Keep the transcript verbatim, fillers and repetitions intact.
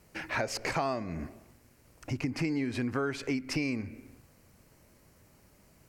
has come. He continues in verse eighteen.